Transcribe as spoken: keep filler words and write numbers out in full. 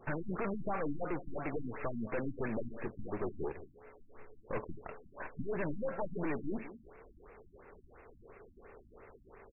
Sanskritam is not a particle from telephone to particle theory. Okay. There is another possibility.